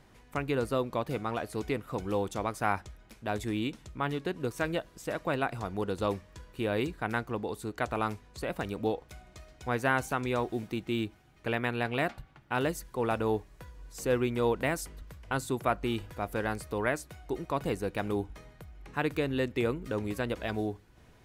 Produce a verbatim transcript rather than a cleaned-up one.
Frankie de Jong có thể mang lại số tiền khổng lồ cho Barca. Đáng chú ý, Man United được xác nhận sẽ quay lại hỏi mua de Jong. Khi ấy, khả năng câu lạc bộ xứ Catalan sẽ phải nhượng bộ. Ngoài ra, Samuel Umtiti, Clement Lenglet, Alex Collado, Serginho Dest, Ansu Fati và Ferran Torres cũng có thể rời Camp Nou. Harry Kane lên tiếng đồng ý gia nhập em u.